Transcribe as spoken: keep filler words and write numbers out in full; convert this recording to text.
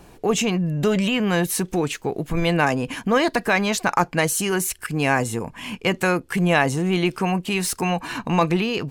очень длинную цепочку упоминаний. Но это, конечно, относилось к князю. Это князю великому киевскому могли